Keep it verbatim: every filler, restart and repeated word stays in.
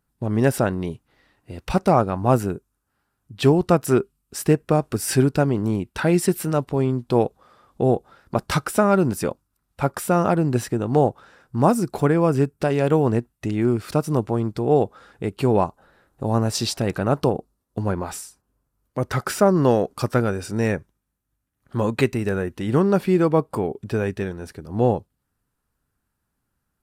まあ、皆さんに、えー、パターがまず上達、ステップアップするために大切なポイントを、まあ、たくさんあるんですよ。たくさんあるんですけども、まずこれは絶対やろうねっていうふたつのポイントをえ今日はお話ししたいかなと思います。まあ、たくさんの方がですね、まあ、受けていただいていろんなフィードバックをいただいてるんですけども、